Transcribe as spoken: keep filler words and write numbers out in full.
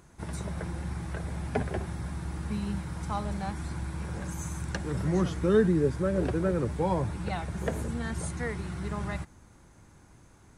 be tall enough. It's more sturdy. That's not gonna. They're not gonna fall. Yeah, because this is not sturdy. We don't recommend.